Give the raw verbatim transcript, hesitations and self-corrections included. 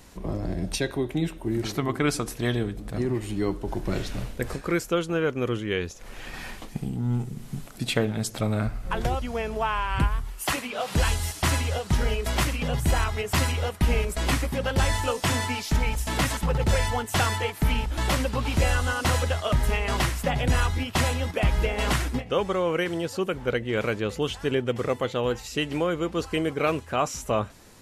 чековую книжку и... Чтобы крыс отстреливать. Там. И ружье покупаешь. Да. Так у крыс тоже, наверное, ружье есть. Печальная страна. Of dreams, city of sirens, city of kings. You can feel the life flow through these streets. This is where the great ones stomp their feet. From the boogie down on over to uptown. Staten Island, B K and back down. Доброго времени суток, дорогие радиослушатели. Добро пожаловать в седьмой выпуск Иммигрант Каста.